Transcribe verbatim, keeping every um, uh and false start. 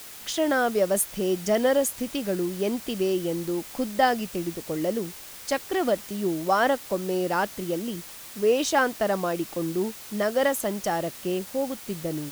ರಕ್ಷಣಾ ವ್ಯವಸ್ಥೆ ಜನರ ಸ್ಥಿತಿಗಳು ಎಂತಿವೆ ಎಂದು ಖುದ್ದಾಗಿ ತಿಳಿದುಕೊಳ್ಳಲು ಚಕ್ರವರ್ತಿಯು ವಾರಕ್ಕೊಮ್ಮೆ ರಾತ್ರಿಯಲ್ಲಿ ವೇಷಾಂತರ ಮಾಡಿಕೊಂಡು ನಗರ ಸಂಚಾರಕ್ಕೆ ಹೋಗುತ್ತಿದ್ದನು.